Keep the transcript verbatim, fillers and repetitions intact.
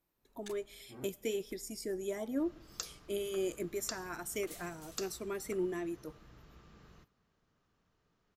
como este ejercicio diario eh, empieza a, hacer, a transformarse en un hábito.